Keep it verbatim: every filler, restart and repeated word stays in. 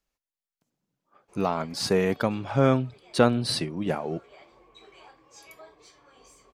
蘭麝咁香真少有